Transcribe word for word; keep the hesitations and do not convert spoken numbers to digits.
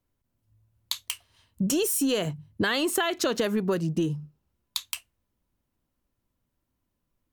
Dis year na inside church everybody dey.